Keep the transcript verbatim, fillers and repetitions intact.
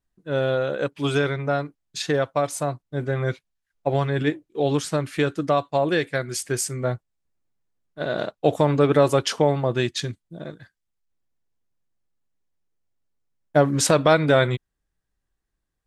e, Apple üzerinden şey yaparsan ne denir? Aboneli olursan fiyatı daha pahalı ya kendi sitesinden. E, o konuda biraz açık olmadığı için yani. Yani mesela ben de hani